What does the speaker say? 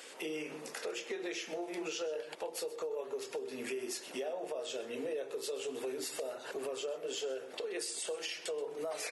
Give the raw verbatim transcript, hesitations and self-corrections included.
I ktoś kiedyś mówił, że po co koła gospodyń wiejskich? Ja uważam i my jako zarząd województwa uważamy, że to jest coś, co nas